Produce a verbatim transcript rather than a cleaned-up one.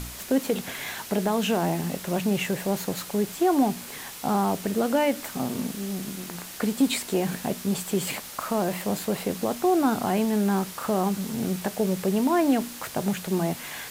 Аристотель, продолжая эту важнейшую философскую тему, предлагает критически отнестись к философии Платона, а именно к такому пониманию, к тому, что мы